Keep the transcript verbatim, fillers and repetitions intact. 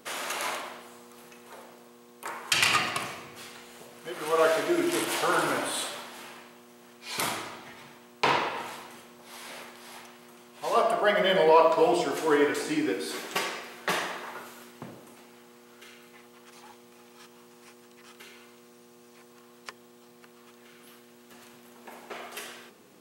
Maybe what I could do is just turn this. I'll have to bring it in a lot closer for you to see this.